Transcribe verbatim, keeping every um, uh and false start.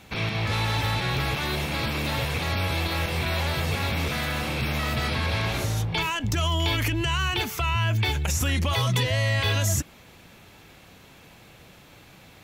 I don't work a nine to five. I sleep all day.